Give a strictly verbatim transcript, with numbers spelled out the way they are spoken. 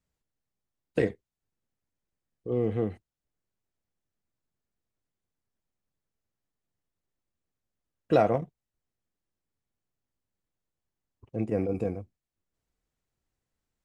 Sí. Ujú. Claro, entiendo, entiendo.